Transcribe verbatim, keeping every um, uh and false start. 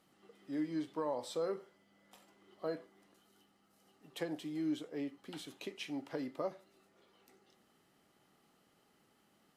you use brass. So I tend to use a piece of kitchen paper